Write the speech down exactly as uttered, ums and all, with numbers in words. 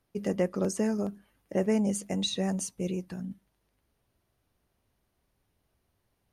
Spirito de Klozelo revenis en ŝian spiriton.